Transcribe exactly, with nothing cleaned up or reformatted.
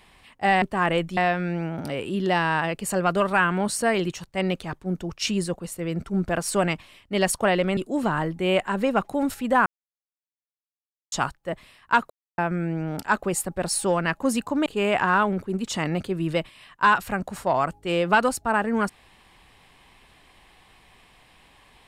Eh, di, um, il, che Salvador Ramos, il diciottenne che ha appunto ucciso queste ventuno persone nella scuola elementare di Uvalde, aveva confidato chat a, um, a questa persona, così come che a un quindicenne che vive a Francoforte. Vado a sparare in una